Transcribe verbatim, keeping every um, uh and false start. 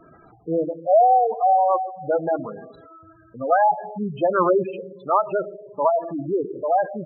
in all of the memories. In the last few generations, not just the last few years, but the last few